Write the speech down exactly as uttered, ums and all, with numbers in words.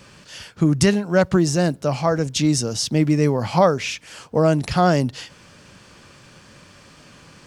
who didn't represent the heart of Jesus. Maybe they were harsh or unkind.